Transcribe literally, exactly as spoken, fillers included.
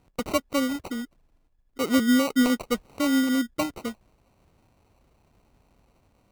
except for Lucky. It would not make the thing any better.